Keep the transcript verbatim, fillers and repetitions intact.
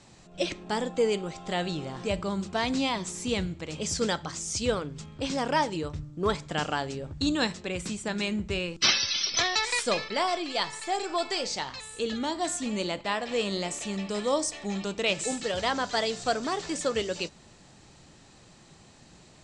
Es parte de nuestra vida. Te acompaña siempre. Es una pasión. Es la radio, nuestra radio. Y no es precisamente... Soplar y hacer botellas. El magazine de la tarde en la ciento dos punto tres. Un programa para informarte sobre lo que